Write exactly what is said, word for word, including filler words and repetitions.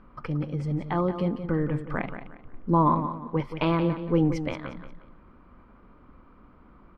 Falcon is an elegant bird of prey, long, with an wingspan.